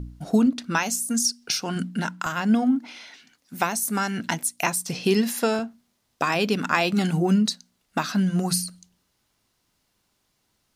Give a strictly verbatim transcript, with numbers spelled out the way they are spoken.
Hund meistens schon eine Ahnung, was man als Erste Hilfe bei dem eigenen Hund machen muss.